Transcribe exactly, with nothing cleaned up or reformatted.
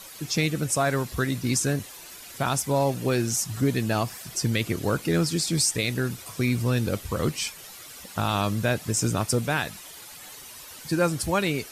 The changeup and slider were pretty decent. Fastball was good enough to make it work, and it was just your standard Cleveland approach. Um, that this is not so bad. twenty twenty,